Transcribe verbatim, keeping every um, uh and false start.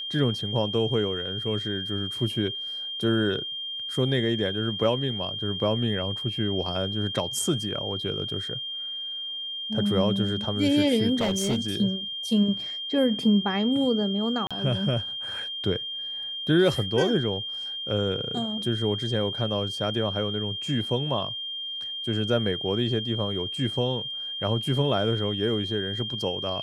这种情况都会有人说是就是出去，就是说那个一点就是不要命嘛，就是不要命，然后出去玩就是找刺激啊。我觉得就是他主要就是他们是去找刺激，挺挺就是挺白目的，没有脑子。对，就是很多那种呃、嗯，就是我之前有看到其他地方还有那种飓风嘛，就是在美国的一些地方有飓风，然后飓风来的时候也有一些人是不走的。